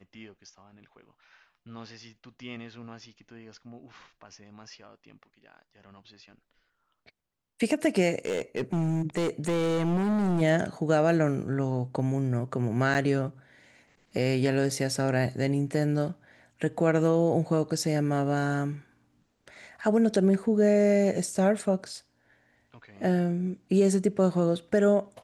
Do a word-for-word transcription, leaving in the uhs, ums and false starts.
metido que estaba en el juego. No sé si tú tienes uno así que tú digas como, uff, pasé demasiado tiempo que ya, ya era una obsesión. Fíjate que eh, eh, mm, de, de muy niña jugaba lo, lo común, ¿no? Como Mario, eh, ya lo decías ahora, de Nintendo. Recuerdo un juego que se llamaba... Ah, bueno, también jugué Star Fox Ok, em, y ese tipo de juegos, pero